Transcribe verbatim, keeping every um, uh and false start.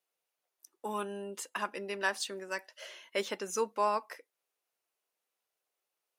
und habe in dem Livestream gesagt, hey, ich hätte so Bock,